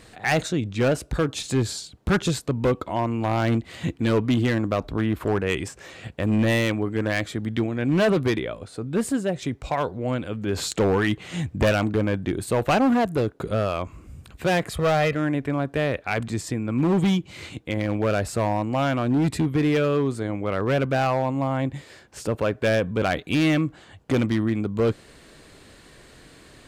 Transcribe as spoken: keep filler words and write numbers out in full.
I actually just purchased this, purchased the book online, and it'll be here in about three or four days. And then we're going to actually be doing another video. So this is actually part one of this story that I'm going to do. So if I don't have the uh, facts right or anything like that, I've just seen the movie and what I saw online on YouTube videos and what I read about online, stuff like that. But I am going to be reading the book.